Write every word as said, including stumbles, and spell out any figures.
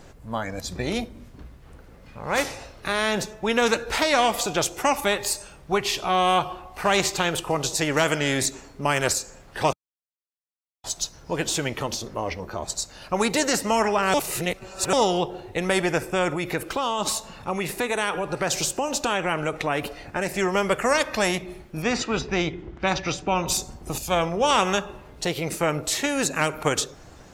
minus B. All right? And we know that payoffs are just profits, which are price times quantity, revenues minus costs. We're assuming constant marginal costs. And we did this model out in maybe the third week of class, and we figured out what the best response diagram looked like. And if you remember correctly, this was the best response for firm one, taking firm two's output